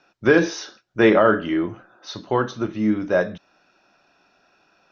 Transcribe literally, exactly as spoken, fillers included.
This, they argue, supports the view that